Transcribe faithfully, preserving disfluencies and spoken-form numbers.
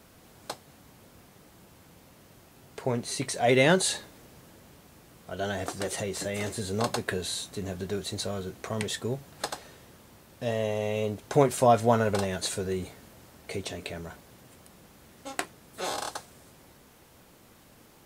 point six eight ounce. I don't know if that's how you say ounces or not, because I didn't have to do it since I was at primary school. And zero point five one of an ounce for the keychain camera.